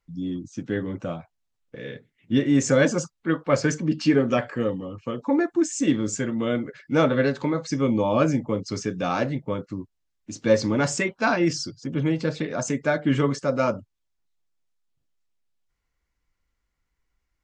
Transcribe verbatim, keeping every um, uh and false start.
de se perguntar. É, e, e são essas preocupações que me tiram da cama. Eu falo, como é possível o ser humano. Não, na verdade, como é possível nós, enquanto sociedade, enquanto espécie humana, aceitar isso? Simplesmente ace- aceitar que o jogo está dado.